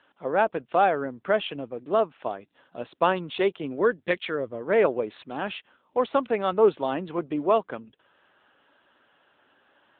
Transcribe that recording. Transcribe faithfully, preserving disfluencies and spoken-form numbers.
a rapid-fire impression of a glove fight, a spine-shaking word picture of a railway smash, or something on those lines would be welcomed.